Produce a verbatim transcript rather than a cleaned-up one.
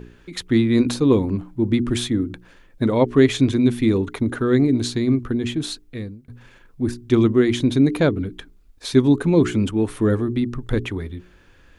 Experience alone will be pursued, and operations in the field concurring in the same pernicious end with deliberations in the cabinet, civil commotions will forever be perpetuated.